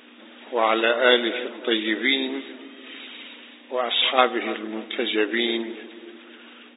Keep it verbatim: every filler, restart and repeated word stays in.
وعلى آله الطيبين وأصحابه المنتجبين